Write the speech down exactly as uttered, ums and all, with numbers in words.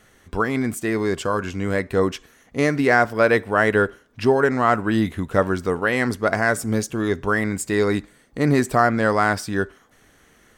Brandon Staley, the Chargers' new head coach, and The Athletic writer Jordan Rodriguez, who covers the Rams but has some history with Brandon Staley in his time there last year.